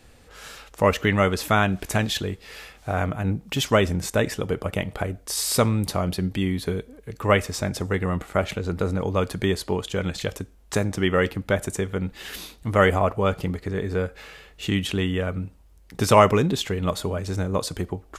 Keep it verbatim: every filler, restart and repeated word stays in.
Forest Green Rovers fan potentially, um, and just raising the stakes a little bit by getting paid sometimes imbues a, a greater sense of rigour and professionalism, doesn't it? Although to be a sports journalist, you have to tend to be very competitive and, and very hard working, because it is a hugely um, desirable industry in lots of ways, isn't it? Lots of people